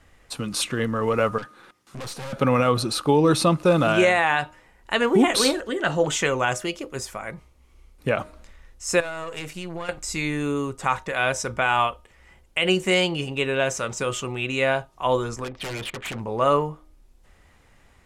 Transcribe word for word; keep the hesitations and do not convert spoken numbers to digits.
stream or whatever. Must have happened when I was at school or something. I... Yeah. I mean, we had, we had we had a whole show last week. It was fun. Yeah. So if you want to talk to us about anything, you can get at us on social media. All those links are in the description below.